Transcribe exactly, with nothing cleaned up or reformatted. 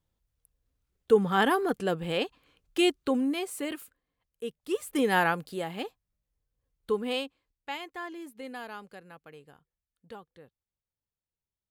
تمہارا مطلب ہے کہ تم نے صرف اکیس دن آرام کیا ہے؟ تمہیں پینتالیس دن آرام کرنا پڑے گا۔ (ڈاکٹر)